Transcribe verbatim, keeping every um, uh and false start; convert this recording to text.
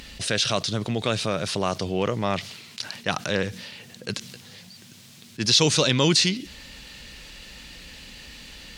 vers gehad. Toen heb ik hem ook al even, even laten horen. Maar ja, uh, het, dit is zoveel emotie.